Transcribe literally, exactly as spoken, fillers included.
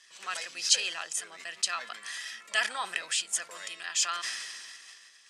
Cum ar trebui ceilalți să mă perceapă, dar nu am reușit să continui așa.